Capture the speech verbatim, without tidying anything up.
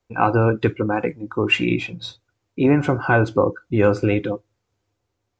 and other diplomatic negotiations, even from Heilsberg years later.